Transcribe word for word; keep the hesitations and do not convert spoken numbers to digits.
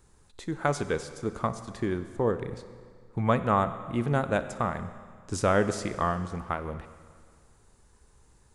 too hazardous to the constituted authorities, who might not, even at that time, desire to see arms in Highland.